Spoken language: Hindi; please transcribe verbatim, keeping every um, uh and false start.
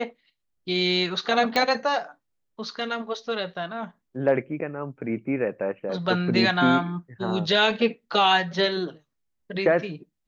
कि उसका नाम क्या रहता है। उसका नाम कुछ तो रहता है ना। लड़की का नाम प्रीति रहता है उस शायद, तो बंदी का प्रीति। नाम हाँ, पूजा के काजल। शायद प्रीति।